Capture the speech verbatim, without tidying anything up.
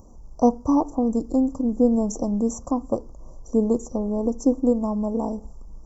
Apart from the inconvenience and discomfort, he leads a relatively normal life.